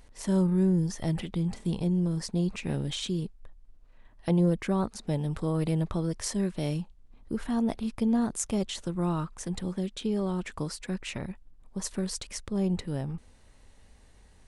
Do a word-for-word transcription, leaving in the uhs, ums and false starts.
So Ruse entered into the inmost nature of a sheep. I knew a draughtsman employed in a public survey who found that he could not sketch the rocks until their geological structure was first explained to him.